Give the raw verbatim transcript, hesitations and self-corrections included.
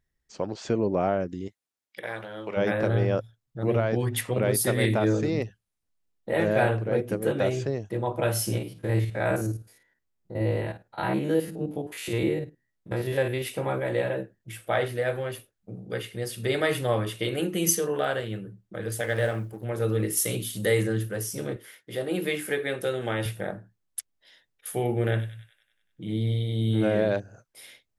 Só no celular ali. Por Caramba, aí também, cara. a- Eu por não aí, curto por como aí você também tá viveu, né? assim? É, É, cara, por por aí aqui também tá também assim? tem uma pracinha aqui perto de casa. É, ainda ficou um pouco cheia, mas eu já vejo que é uma galera, os pais levam as, as crianças bem mais novas, que aí nem tem celular ainda. Mas essa galera um pouco mais adolescente, de dez anos pra cima, eu já nem vejo frequentando mais, cara. Fogo, né? E É,